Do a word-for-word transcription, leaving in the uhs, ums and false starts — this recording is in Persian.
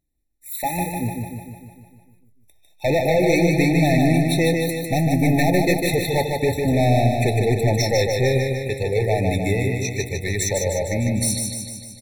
فرق میکنه. حالا آیا این به این معنی که من دیگه نباید کتاب بخونم، کتابای تام شرایتر، کتابای رندینگیج، کتابای سارا رابینز،